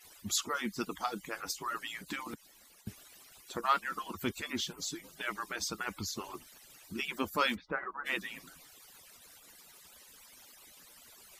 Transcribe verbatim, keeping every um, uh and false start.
Subscribe to the podcast wherever you do it. Turn on your notifications so you never miss an episode. Leave a five-star rating.